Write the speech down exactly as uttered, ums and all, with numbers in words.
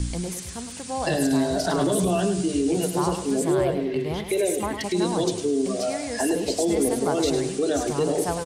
In this comfortable and stylish office, its thoughtful design, advanced smart technology, interior spaciousness and luxury, strong acceleration.